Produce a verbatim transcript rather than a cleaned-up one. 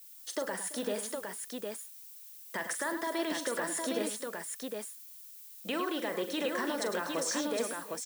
人が好きです。人が好きです。たくさん食べる人が好きです。人が好きです。料理ができる彼女が欲しいです。